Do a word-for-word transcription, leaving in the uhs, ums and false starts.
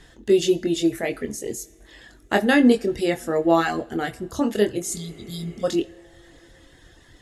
bougie bougie fragrances. I've known Nick and Pia for a while, and I can confidently say that they embody